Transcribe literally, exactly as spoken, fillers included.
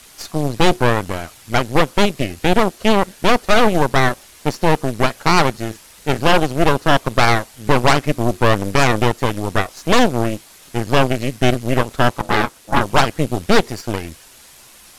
schools they burn down. Like what they do. They don't care. They'll tell you about historically black colleges. As long as we don't talk about the white people who burned them down, they'll tell you about slavery. As long as you, we don't talk about what white people did to slaves.